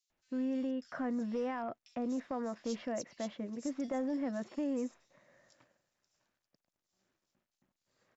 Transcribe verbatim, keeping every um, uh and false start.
really convey out any form of facial expression because it doesn't have a face.